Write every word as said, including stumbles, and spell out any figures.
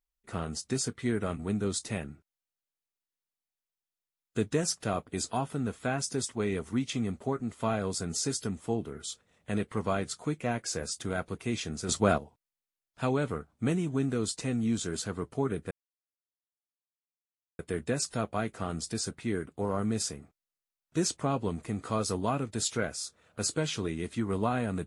icons disappeared on Windows ten. The desktop is often the fastest way of reaching important files and system folders, and it provides quick access to applications as well. However, many Windows ten users have reported that that their desktop icons disappeared or are missing. This problem can cause a lot of distress, especially if you rely on the